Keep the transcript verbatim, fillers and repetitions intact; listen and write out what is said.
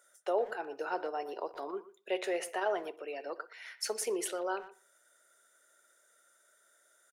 stovkami dohadovaní o tom, prečo je stále neporiadok, som si myslela,